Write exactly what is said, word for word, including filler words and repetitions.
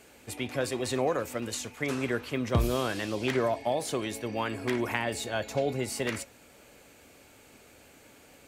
It's because it was an order from the Supreme Leader Kim Jong-un, and the leader also is the one who has uh, told his citizens